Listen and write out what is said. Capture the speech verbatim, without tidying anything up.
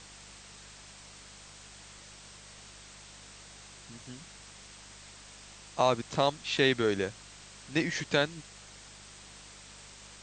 Hı hı. Abi tam şey böyle. Ne üşüten